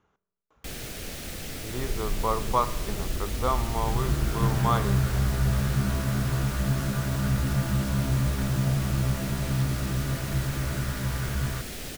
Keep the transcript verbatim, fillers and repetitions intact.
Лиза Барбаскина, когда малыш был маленький.